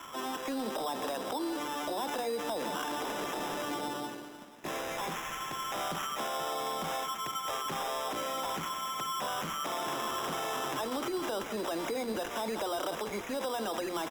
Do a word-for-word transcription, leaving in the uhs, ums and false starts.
un quatre punt quatre F M. Amb motiu del cinquantè aniversari de la reposició de la nova imatge